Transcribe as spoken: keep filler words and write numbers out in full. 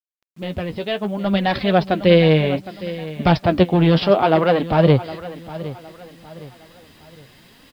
me pareció que era como un homenaje bastante, bastante curioso a la obra del padre.